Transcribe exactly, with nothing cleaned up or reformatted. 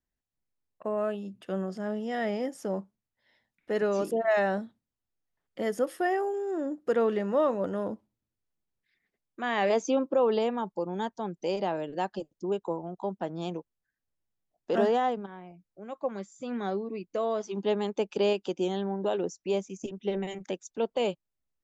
Ay, yo no sabía eso, pero, o Sí. sea, ¿eso fue un problemón o no? Mae, había sido un problema por una tontera, ¿verdad? Que tuve con un compañero. Pero Ah, de ahí, mae, uno como es inmaduro y todo, simplemente cree que tiene el mundo a los pies y simplemente exploté.